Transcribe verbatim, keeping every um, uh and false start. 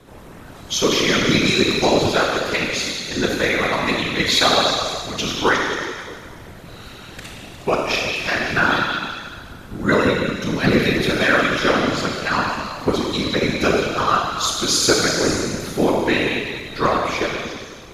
So she immediately closes out the case in the favor of the eBay seller, which is great. But she cannot really do anything to Mary Jones' account because eBay does not specifically forbid drop shipping.